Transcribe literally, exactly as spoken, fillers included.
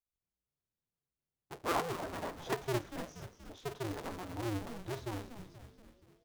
Chacune phrase, chacune de l'amendement numéro deux cent huit.